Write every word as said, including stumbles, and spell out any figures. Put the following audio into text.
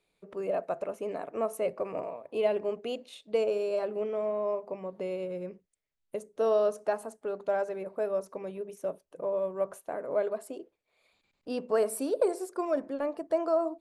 pudiera patrocinar, no sé, como ir a algún pitch de alguno como de estos casas productoras de videojuegos como Ubisoft o Rockstar o algo así. Y pues sí, ese es como el plan que tengo